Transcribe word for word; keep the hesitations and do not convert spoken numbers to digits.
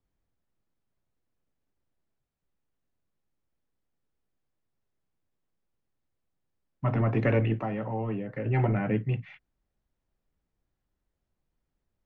Matematika dan I P A ya. Oh ya, kayaknya menarik nih.